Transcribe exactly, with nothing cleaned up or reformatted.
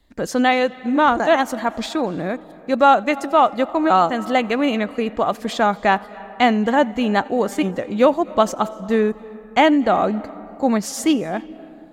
Så när jag möter en sån här person nu, jag bara, vet du vad, jag kommer ja. inte ens lägga min energi på att försöka ändra dina åsikter. Jag hoppas att du en dag kommer se